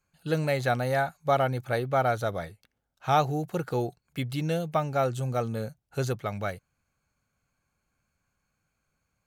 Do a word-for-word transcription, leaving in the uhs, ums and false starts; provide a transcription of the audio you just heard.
लोंनाय-जानाया बारानिफ्राय बारा जाबाय, हा-हुफोरखौ बिब्दिनो बांगाल-जुंगालनो होजोबलांबाय।